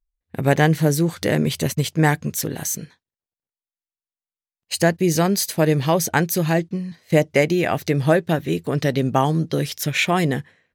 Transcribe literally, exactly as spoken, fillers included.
Aber dann versuchte er, mich das nicht merken zu lassen. Statt wie sonst vor dem Haus anzuhalten, fährt Daddy auf dem Holperweg unter dem Baum durch zur Scheune,